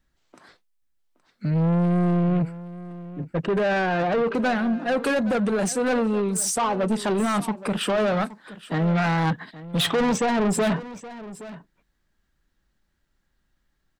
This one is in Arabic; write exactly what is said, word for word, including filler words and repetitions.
مم، انت كده. ايوه كده يا عم، ايوه كده، ابدأ بالأسئلة الصعبة دي، خلينا نفكر شوية بقى. يعني ما مش كله سهل سهل.